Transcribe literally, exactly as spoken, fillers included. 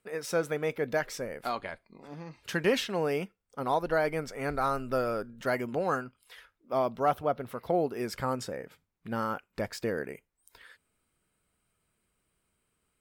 it says they make a dex save. Oh, okay. Mm-hmm. Traditionally, on all the dragons and on the Dragonborn, uh, breath weapon for cold is con save, not dexterity.